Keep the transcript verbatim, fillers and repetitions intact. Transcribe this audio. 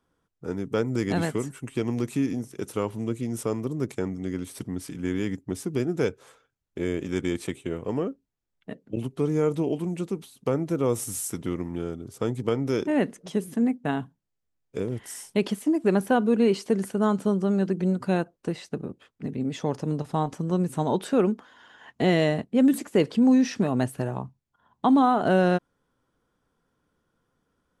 Hani ben de gelişiyorum Evet. çünkü yanımdaki ins- etrafımdaki insanların da kendini geliştirmesi, ileriye gitmesi beni de e, ileriye çekiyor. Ama E, oldukları yerde olunca da ben de rahatsız hissediyorum yani. Sanki ben de Evet, kesinlikle. evet. Ya kesinlikle, mesela böyle işte liseden tanıdığım ya da günlük hayatta işte böyle ne bileyim iş ortamında falan tanıdığım insana atıyorum. Eee, ya müzik zevkim uyuşmuyor mesela. Ama